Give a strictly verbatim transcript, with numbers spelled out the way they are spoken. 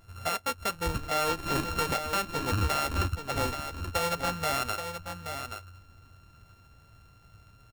Efforts are being made to ensure that people will start to produce sustainable manner.